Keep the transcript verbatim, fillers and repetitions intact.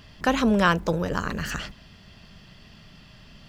ก็ทำงานตรงเวลานะคะ